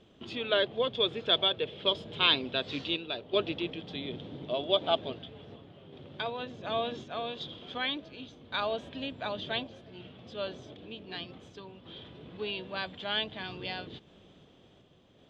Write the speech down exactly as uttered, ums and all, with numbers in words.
You like, what was it about the first time that you didn't like? What did he do to you, or what happened? I was, I was, I was trying to. I was sleep. I was trying to sleep. It was midnight, so we, we have drank and we have